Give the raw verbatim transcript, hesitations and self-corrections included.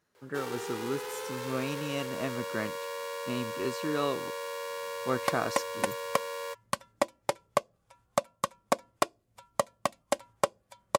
founder was a Lithuanian immigrant named Israel Warshawski.